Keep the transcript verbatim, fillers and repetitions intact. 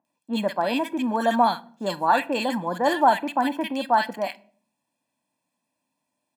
இந்த பயணத்தின் மூலமா என் வாழ்க்கையில முதல் வாட்டி பனிக்கட்டியை பார்த்துட்டேன்.